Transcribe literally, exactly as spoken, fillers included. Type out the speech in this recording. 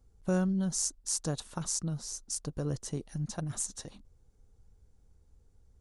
firmness, steadfastness, stability and tenacity.